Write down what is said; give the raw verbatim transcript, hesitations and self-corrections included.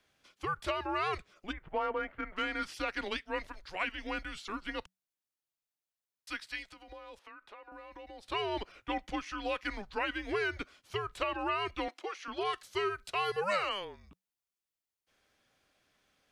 Third time around, leads by a length in vain is second. Late run from Driving Wind, who's surging up sixteenth of a mile. Third time around, almost home. Don't push your luck in Driving Wind. Third time around, don't push your luck. Third time around.